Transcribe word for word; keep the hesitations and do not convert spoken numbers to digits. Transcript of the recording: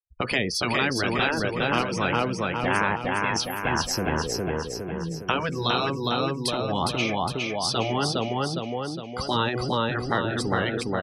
Okay, so okay, when I read, so when that, I, read that, I was like, I was like, that, that is fascinating. I would love, love, love to watch, to watch someone, someone, someone climb, climb their partner's legs